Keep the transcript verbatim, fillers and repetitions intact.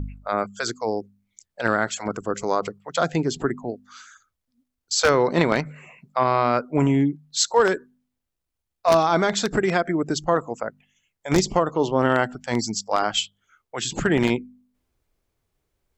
uh, physical interaction with the virtual object, which I think is pretty cool. So anyway, uh, when you squirt it, uh, I'm actually pretty happy with this particle effect. And these particles will interact with things and splash, which is pretty neat.